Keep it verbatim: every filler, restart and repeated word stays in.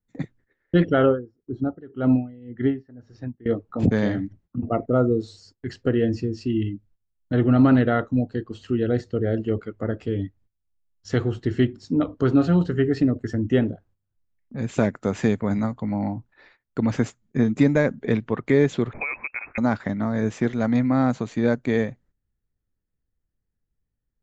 Sí, claro, es, es una película muy gris en ese sentido, como Sí, que comparte las dos experiencias y de alguna manera como que construye la historia del Joker para que se justifique, no, pues no se justifique, sino que se entienda. exacto, sí, pues, ¿no? Como, como se es- entienda el por qué surge el personaje, ¿no? Es decir, la misma sociedad que,